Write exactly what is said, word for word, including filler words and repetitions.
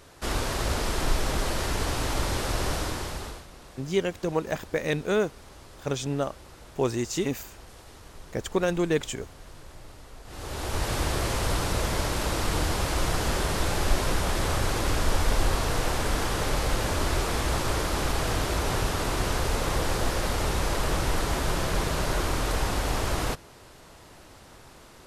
ديريكتومون الاخ بي ان او خرج لنا بوزيتيف، كتكون عنده ليكتور.